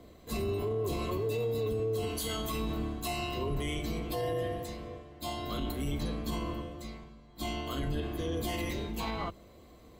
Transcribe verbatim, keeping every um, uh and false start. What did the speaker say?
மல்லிகை மண்ணுக்கு